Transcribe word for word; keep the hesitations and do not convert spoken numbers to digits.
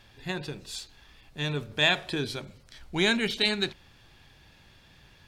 repentance and of baptism. We understand that